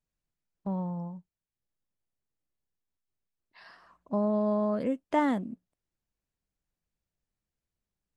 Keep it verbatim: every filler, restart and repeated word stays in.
어, 어, 일단,